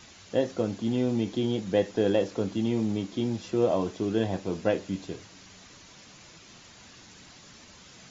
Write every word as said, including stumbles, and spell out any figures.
Let's continue making it better. Let's continue making sure our children have a bright future.